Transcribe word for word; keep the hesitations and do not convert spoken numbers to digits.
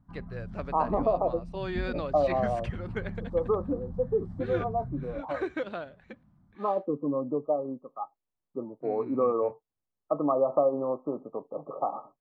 つけて食べたりは、まあ、そういうのはしますけどね。そうですね。それはなしで、はい。まあ、あとその魚介とかでもこう、いろいろ、あとまあ野菜のスープ取ったりとか、